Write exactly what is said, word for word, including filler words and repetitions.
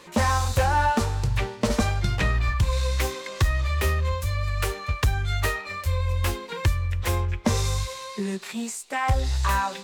Le cristal.